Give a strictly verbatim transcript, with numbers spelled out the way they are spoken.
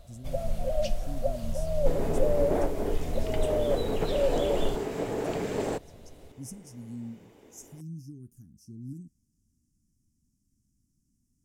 Essentially, you change your accounts, your link